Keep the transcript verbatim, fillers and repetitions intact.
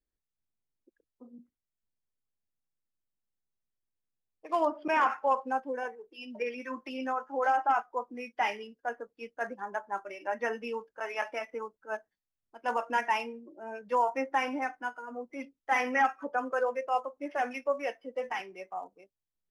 देखो उसमें आपको अपना थोड़ा रूटीन, डेली रूटीन और थोड़ा सा आपको अपनी टाइमिंग का, सब चीज का ध्यान रखना पड़ेगा। जल्दी उठकर या कैसे उठकर, मतलब अपना टाइम, जो ऑफिस टाइम है अपना काम उसी टाइम में आप खत्म करोगे तो आप अपनी फैमिली को भी अच्छे से टाइम दे पाओगे।